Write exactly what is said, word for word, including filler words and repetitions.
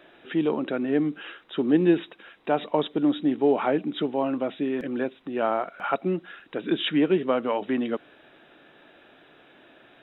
viele Unternehmen zumindest das Ausbildungsniveau halten zu wollen, was sie im letzten Jahr hatten. Das ist schwierig, weil wir auch weniger